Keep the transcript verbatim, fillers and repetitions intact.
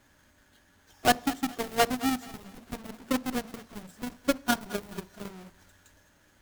Participó en la revolución diplomática durante el conflicto anglo-americano.